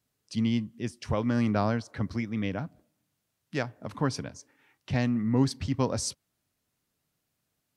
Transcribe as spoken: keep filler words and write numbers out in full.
Do you need, is twelve million dollars completely made up? Yeah, of course it is. Can most people aspire